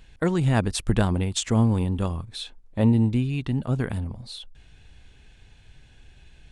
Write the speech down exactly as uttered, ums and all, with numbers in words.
Early habits predominate strongly in dogs, and indeed in other animals.